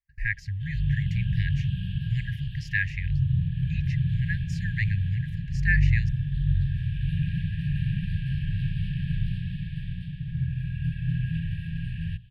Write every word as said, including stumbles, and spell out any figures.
packs a real protein punch. Wonderful pistachios. Each one ounce serving of wonderful pistachios.